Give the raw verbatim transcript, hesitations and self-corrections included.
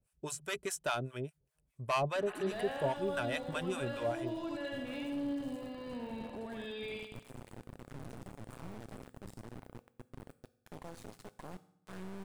Uzbekistan में बाबर खे हिकु क़ौमी नायक मञियो वेंदो आहे।